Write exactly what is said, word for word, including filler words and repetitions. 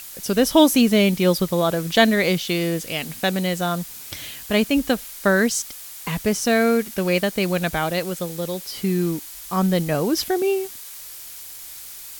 So this whole season deals with a lot of gender issues and feminism. But I think the first episode, the way that they went about it was a little too on the nose for me.